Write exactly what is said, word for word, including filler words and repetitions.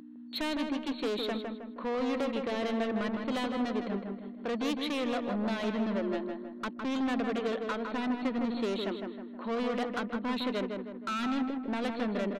ശിക്ഷാവിധിക്ക് ശേഷം ഖോയുടെ വികാരങ്ങൾ മനസ്സിലാകുന്ന വിധം പ്രതീക്ഷയുള്ള ഒന്നായിരുന്നുവെന്ന് അപ്പീൽ നടപടികൾ അവസാനിച്ചതിനു ശേഷം ഖോയുടെ അഭിഭാഷകൻ ആനന്ദ് നളചന്ദ്രൻ